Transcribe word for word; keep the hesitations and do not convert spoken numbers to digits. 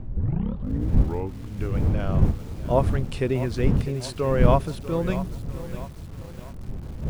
Doing now? Offering Kitty his eighteen-story office building?